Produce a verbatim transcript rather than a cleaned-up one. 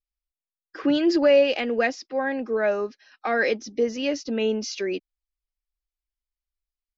Queensway and Westbourne Grove are its busiest main streets.